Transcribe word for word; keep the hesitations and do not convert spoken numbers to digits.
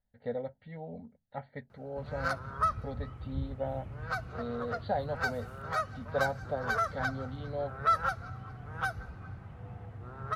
che era la più affettuosa, protettiva, e sai, no, come ti tratta il cagnolino